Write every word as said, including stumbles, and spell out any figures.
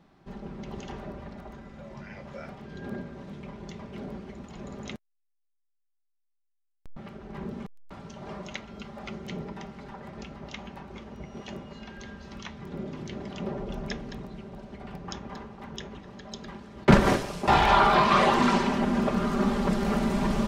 I have that.